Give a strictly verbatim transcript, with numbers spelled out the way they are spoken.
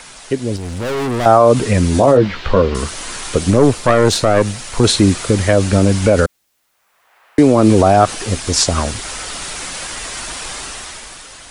It was a very loud and large purr, but no fireside pussy could have done it better. Everyone laughed at the sound.